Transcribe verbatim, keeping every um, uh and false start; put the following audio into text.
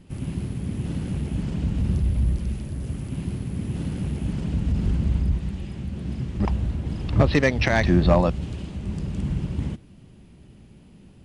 I'll see if I can track. Two's all up.